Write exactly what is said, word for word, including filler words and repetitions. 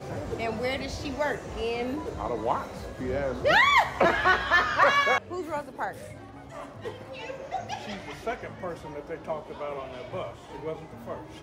And where does she work? In? Out of Watts, if you ask me. Who's Rosa Parks? She's the second person that they talked about on that bus. She wasn't the first.